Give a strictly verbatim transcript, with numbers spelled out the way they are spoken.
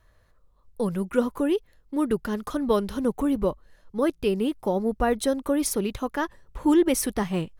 অনুগ্ৰহ কৰি মোৰ দোকানখন বন্ধ নকৰিব। মই তেনেই কম উপাৰ্জন কৰি চলি থকা ফুল বেচোঁতাহে।